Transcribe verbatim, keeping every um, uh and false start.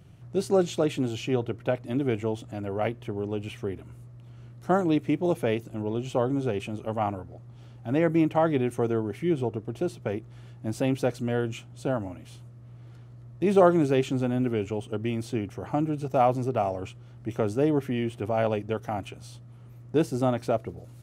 This legislation is a shield to protect individuals and their right to religious freedom. Currently, people of faith and religious organizations are vulnerable, and they are being targeted for their refusal to participate in same-sex marriage ceremonies. These organizations and individuals are being sued for hundreds of thousands of dollars because they refuse to violate their conscience. This is unacceptable.